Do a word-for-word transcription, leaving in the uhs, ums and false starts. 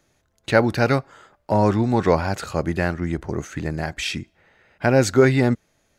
کبوترها آروم و راحت خوابیدن روی پروفیل نبشی. هر از گاهی هم